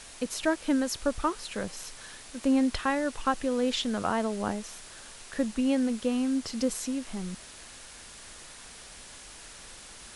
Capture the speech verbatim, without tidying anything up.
It struck him as preposterous that the entire population of Edelweiss could be in the game to deceive him.